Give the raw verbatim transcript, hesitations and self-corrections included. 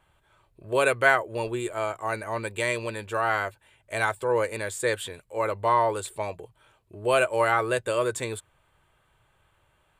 What about when we uh on on the game winning drive and I throw an interception or the ball is fumbled? What or I let the other team